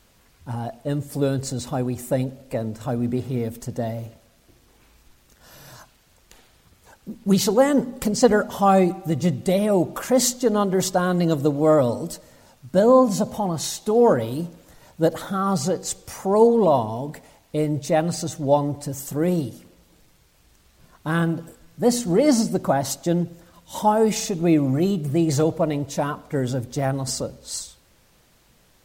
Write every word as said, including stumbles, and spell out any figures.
uh, influences how we think and how we behave today. We shall then consider how the Judeo-Christian understanding of the world builds upon a story that has its prologue in Genesis one to three. And this raises the question, how should we read these opening chapters of Genesis?